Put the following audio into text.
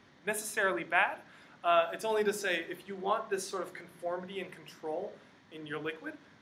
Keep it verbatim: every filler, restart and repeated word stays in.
necessarily bad. Uh, it's only to say if you want this sort of conformity and control in your liquid,